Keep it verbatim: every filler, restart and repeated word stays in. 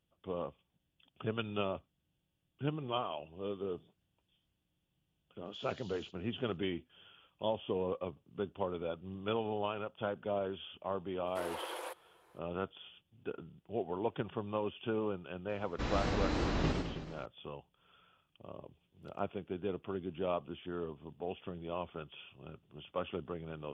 uh, him and uh, him and Lau, uh, the uh, second baseman. He's going to be also a, a big part of that. Middle of the lineup type guys, R B Is. Uh, that's th- what we're looking from those two, and, and they have a track record of producing that. So um, I think they did a pretty good job this year of bolstering the offense, especially bringing in